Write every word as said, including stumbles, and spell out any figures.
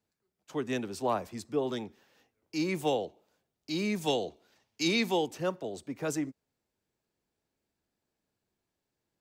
toward the end of his life. He's building evil, evil, evil temples because he